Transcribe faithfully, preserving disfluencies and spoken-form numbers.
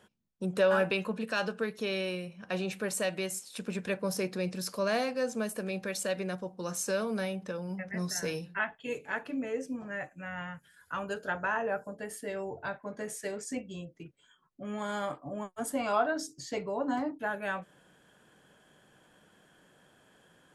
Então é Ah, bem complicado porque a gente percebe esse tipo de preconceito entre os colegas, mas também percebe na população, né? Então, é não verdade. sei. Aqui, aqui mesmo, né, na, onde eu trabalho, aconteceu, aconteceu o seguinte: uma, uma senhora chegou, né, para ganhar